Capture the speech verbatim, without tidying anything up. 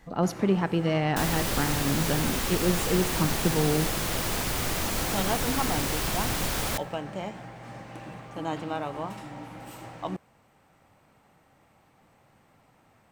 I was pretty happy there. I had friends and it was it was comfortable. 전화 좀 하면 안 될까? 오빠한테 전화하지 말라고.